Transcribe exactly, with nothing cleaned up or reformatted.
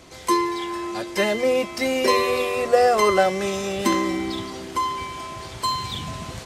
אתם איתי לעולמי